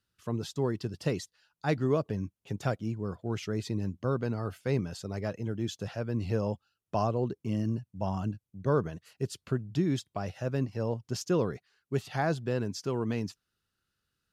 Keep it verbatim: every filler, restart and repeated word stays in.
from the story to the taste. I grew up in Kentucky where horse racing and bourbon are famous, and I got introduced to Heaven Hill bottled in bond bourbon. It's produced by Heaven Hill Distillery, which has been and still remains